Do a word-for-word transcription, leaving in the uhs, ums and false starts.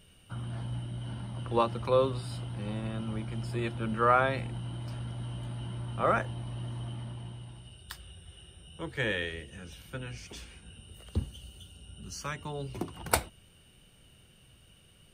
I'll pull out the clothes and we can see if they're dry. All right. Okay, has finished the cycle.